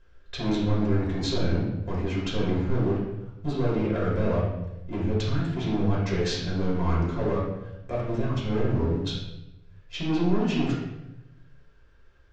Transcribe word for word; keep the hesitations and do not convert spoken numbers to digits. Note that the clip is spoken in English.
To his wondering concern, on his returning homeward, was Lady Arabella, in her tight-fitting white dress and ermine collar, but without her emeralds. She was emerging